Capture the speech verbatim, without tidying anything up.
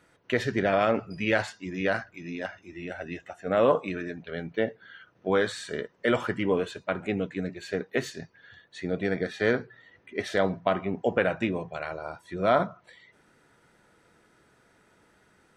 que se tiraban días y días y días y días allí estacionados y evidentemente pues eh, el objetivo de ese parking no tiene que ser ese, sino tiene que ser que sea un parking operativo para la ciudad.